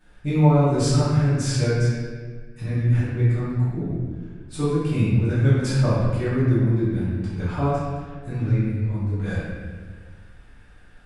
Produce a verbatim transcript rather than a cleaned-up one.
Meanwhile, the sun had set and it had become cool. So the king, with the hermit's help, carried the wounded man into the hut and laid him on the bed.